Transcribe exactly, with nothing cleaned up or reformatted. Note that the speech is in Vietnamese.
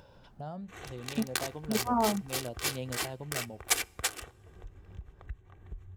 Đó thì nghe người ta cũng là một, nghe là nghe người ta cũng là một